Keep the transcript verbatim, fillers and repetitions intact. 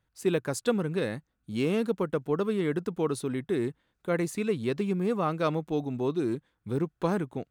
சில கஸ்டமருங்க ஏகப்பட்ட புடவைய எடுத்துப் போட சொல்லிட்டு கடைசில எதையுமே வாங்காம போகும்போது வெறுப்பா இருக்கும்.